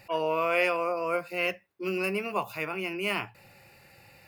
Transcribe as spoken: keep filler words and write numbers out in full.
โอ๊ย โอ๊ย โอ๊ย เพชร มึง แล้วนี่มึงบอกใครบ้างยังเนี่ย?